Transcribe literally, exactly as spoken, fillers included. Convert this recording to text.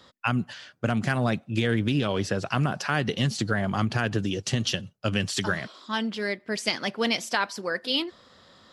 I'm, but I'm kind of like Gary Vee always says, I'm not tied to Instagram. I'm tied to the attention of Instagram. A hundred percent. Like when it stops working,